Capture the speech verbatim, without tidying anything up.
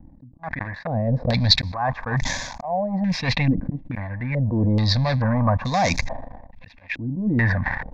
Popular science, like Mister Blatchford, always insisting that Christianity and Buddhism are very much alike, especially Buddhism.